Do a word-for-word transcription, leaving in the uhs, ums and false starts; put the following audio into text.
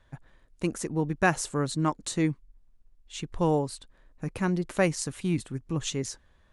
thinks it will be best for us not to—" She paused, her candid face suffused with blushes.